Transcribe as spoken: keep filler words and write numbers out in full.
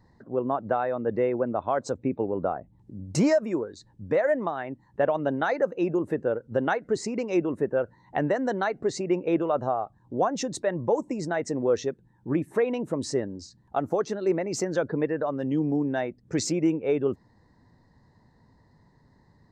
will not die on the day when the hearts of people will die. Dear viewers, bear in mind that on the night of Eid al-Fitr, the night preceding Eid al-Fitr, and then the night preceding Eid al-Adha, one should spend both these nights in worship, refraining from sins. Unfortunately, many sins are committed on the new moon night preceding Eid al-Fitr.